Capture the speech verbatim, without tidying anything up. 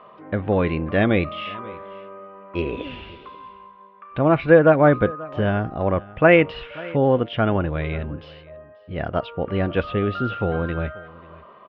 avoiding damage. Eh. Don't want to have to do it that way, but uh, I want to play it for the channel anyway, and yeah, that's what the Anjassurus is for anyway.